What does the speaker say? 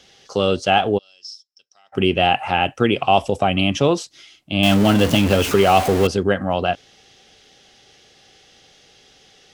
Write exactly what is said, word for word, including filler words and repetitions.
closed, that was the property that had pretty awful financials. And one of the things that was pretty awful was the rent roll that